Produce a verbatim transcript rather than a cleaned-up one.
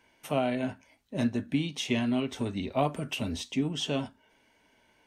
and the B channel to the upper transducer